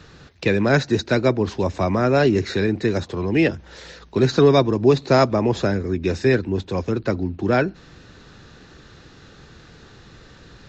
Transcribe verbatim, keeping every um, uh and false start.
que además destaca por su afamada y excelente gastronomía. Con esta nueva propuesta vamos a enriquecer nuestra oferta cultural